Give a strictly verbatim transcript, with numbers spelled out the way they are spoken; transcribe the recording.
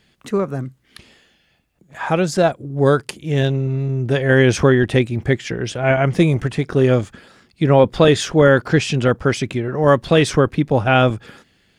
Two of them. How does that work in the areas where you're taking pictures? I, I'm thinking particularly of, you know, a place where Christians are persecuted, or a place where people have